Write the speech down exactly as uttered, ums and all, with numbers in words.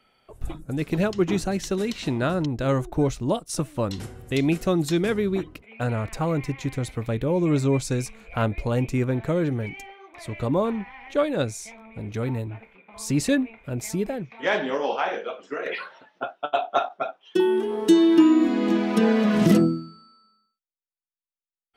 And they can help reduce isolation and are of course lots of fun. They meet on Zoom every week and our talented tutors provide all the resources and plenty of encouragement. So come on, join us and join in. See you soon and see you then. Yeah, and you're all hired, that was great.